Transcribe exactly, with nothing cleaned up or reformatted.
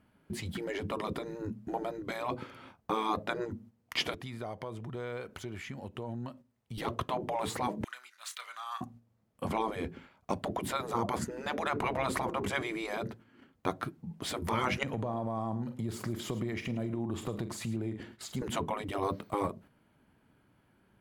cítíme, že tohle ten moment byl a ten čtvrtý zápas bude především o tom, jak to Boleslav bude mít nastavená v hlavě. A pokud se ten zápas nebude pro Boleslav dobře vyvíjet, tak se vážně obávám, jestli v sobě ještě najdou dostatek síly s tím cokoliv dělat a